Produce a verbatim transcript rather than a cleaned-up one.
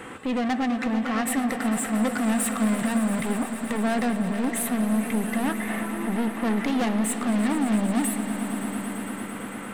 இது என்ன பண்ணிக்கலாம், காசு இந்த காசு வந்து காசு ஸ்கொயராக மாறிடும். Divided by sine theta equal to M square minus